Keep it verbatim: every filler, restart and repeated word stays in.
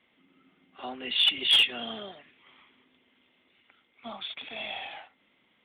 On this she shone, most fair.